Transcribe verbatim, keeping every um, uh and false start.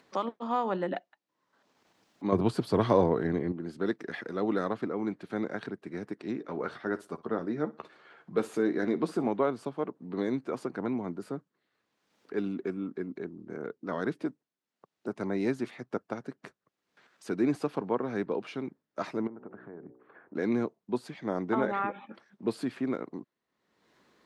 لها والّا لأ؟ ما تبُصّي بصراحة آه، يعني بالنسبة لِك اح الأول اعرفي الأول أنتِ فعلًا آخر اتجاهاتِك إيه، أو آخر حاجة تستقري عليها، بس يعني بُصّي موضوع السفر بما إن أنتِ أصلًا كمان مهندسة، ال ال ال ال لو عرفتِ تتميّزي في حتّة بتاعتِك، صدقيني السفر برّه هيبقى option أحلى مما تتخيلي، لإن بُصّي إحنا آه، عندنا أنا إحنا عارفة. بُصّي فينا